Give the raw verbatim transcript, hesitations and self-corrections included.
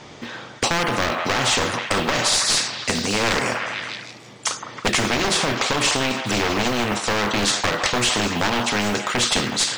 part of a rash of arrests in the area. It reveals how closely the Iranian authorities are closely monitoring the Christians